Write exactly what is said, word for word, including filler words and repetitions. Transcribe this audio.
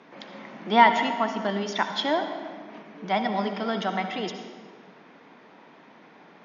There are three possible Lewis structures. Then the molecular geometry is